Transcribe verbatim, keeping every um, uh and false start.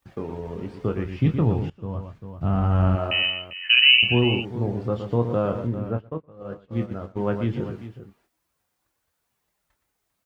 историю считывал, что а, был, ну, за что-то, за что-то, очевидно, был обижен.